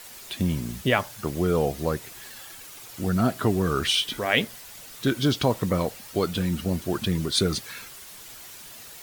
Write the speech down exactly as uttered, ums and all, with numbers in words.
team. Yeah. The will, like we're not coerced. Right. Just talk about what James one fourteen, which says,